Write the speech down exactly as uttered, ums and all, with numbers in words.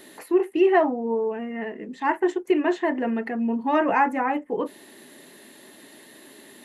مكسور فيها، ومش عارفة شفتي المشهد لما كان منهار وقعد يعيط في اوضته.